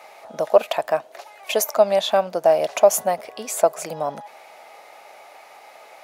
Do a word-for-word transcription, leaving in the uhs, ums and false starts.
do kurczaka. Wszystko mieszam, dodaję czosnek i sok z limonu.